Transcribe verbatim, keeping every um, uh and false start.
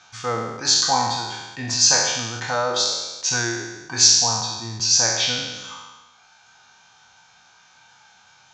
from this point of intersection of the curves to this point of the intersection.